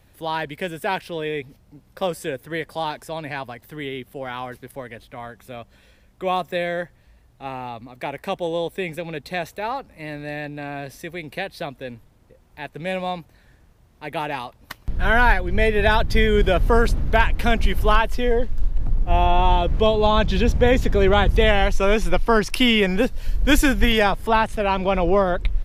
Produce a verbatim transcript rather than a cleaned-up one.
fly because it's actually close to three o'clock, so I only have like three, four hours before it gets dark. So go out there. Um, I've got a couple little things I'm going to test out and then uh, see if we can catch something. At the minimum, I got out. All right, we made it out to the first backcountry flats here. Uh, boat launch is just basically right there. So this is the first key, and this this is the uh, flats that I'm going to work.